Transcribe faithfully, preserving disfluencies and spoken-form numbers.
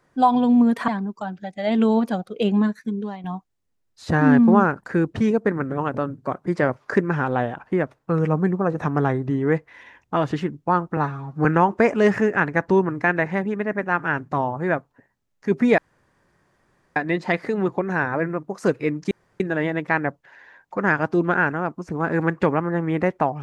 ลองลงมือทำอย่างดูก่อนเผื่อจะได้รู้จากตัวเองมากขึ้นด้วยเนาะใช่อืมเพราะว่าคือพี่ก็เป็นเหมือนน้องอะตอนก่อนพี่จะแบบขึ้นมหาลัยอะพี่แบบเออเราไม่รู้ว่าเราจะทำอะไรดีเว้ยเราใช้ชีวิตว่างเปล่าเหมือนน้องเป๊ะเลยคืออ่านการ์ตูนเหมือนกันแต่แค่พี่ไม่ได้ไปตามอ่านต่อพี่แบบคือพี่อะเน้นใช้เครื่องมือค้นหาเป็นพวกเสิร์ชเอนจินอะไรเงี้ยในการแบบค้นหาการ์ตูนมาอ่านแล้วแบบรู้สึกว่าเออมันจบแล้วมันยังมีได้ต่อ